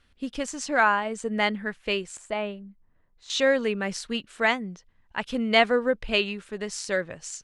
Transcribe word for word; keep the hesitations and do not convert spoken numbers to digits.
He kisses her eyes and then her face, saying, "Surely, my sweet friend, I can never repay you for this service.